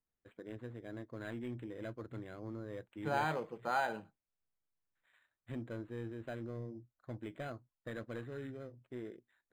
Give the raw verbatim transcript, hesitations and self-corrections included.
La experiencia se gana con alguien que le dé la oportunidad a uno de adquirirla. Claro, total. Entonces es algo complicado. Pero por eso digo que